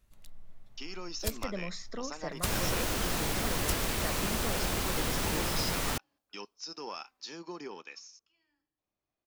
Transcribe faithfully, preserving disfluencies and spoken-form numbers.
Este demostró ser más fuerte.